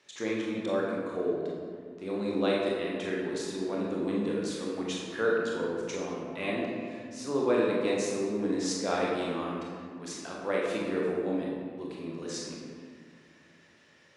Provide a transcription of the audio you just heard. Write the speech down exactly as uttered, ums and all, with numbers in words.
strangely dark and cold. The only light that entered was through one of the windows from which the curtains were withdrawn, and, silhouetted against the luminous sky beyond, was the upright figure of a woman, looking and listening.